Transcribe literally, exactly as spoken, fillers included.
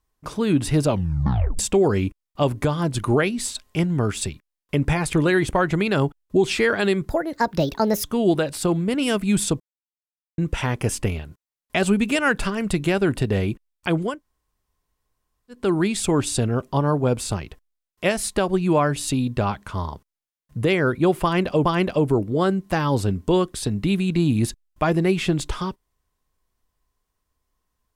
includes his story of God's grace and mercy. And Pastor Larry Spargimino will share an important update on the school that so many of you support in Pakistan. As we begin our time together today, I want to visit the Resource Center on our website, S W R C dot com. There, you'll find, find over one thousand books and D V Ds by the nation's top